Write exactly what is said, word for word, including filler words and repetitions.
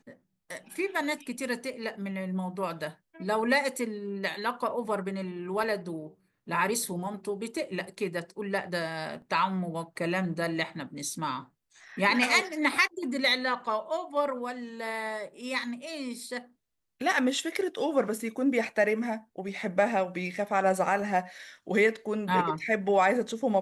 في بنات كتيرة تقلق من الموضوع ده، لو لقت العلاقة اوفر بين الولد والعريس ومامته بتقلق كده، تقول لا ده التعم والكلام ده اللي احنا بنسمعه. يعني لا أن نحدد العلاقة اوفر ولا يعني ايش؟ لا مش فكرة اوفر، بس يكون بيحترمها وبيحبها وبيخاف على زعلها، وهي تكون اه بتحبه وعايزة تشوفه